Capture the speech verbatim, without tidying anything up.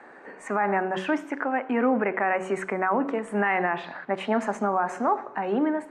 С вами Анна Шустикова и рубрика о российской науке «Знай наших». Начнем с основы основ, а именно с